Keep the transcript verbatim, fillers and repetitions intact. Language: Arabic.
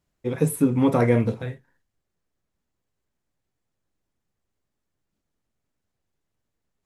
بحس بمتعة جامدة الحقيقة.